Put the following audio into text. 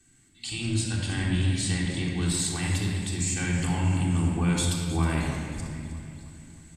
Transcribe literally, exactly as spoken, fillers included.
King's attorney said it was slanted to show Don in the worst way.